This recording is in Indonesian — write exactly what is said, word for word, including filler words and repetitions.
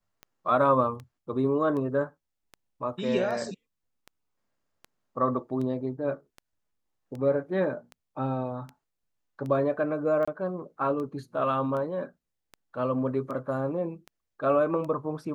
Parah bang, kebingungan kita pakai Iya sih. produk punya kita. Ibaratnya eh, kebanyakan negara kan alutsista lamanya kalau mau dipertahanin, kalau emang berfungsi